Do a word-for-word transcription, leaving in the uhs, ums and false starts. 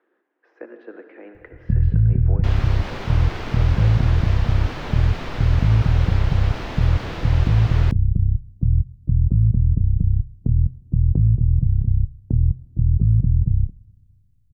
Senator McCain consistently voiced